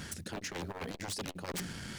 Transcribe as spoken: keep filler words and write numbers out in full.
the country who are interested in culture.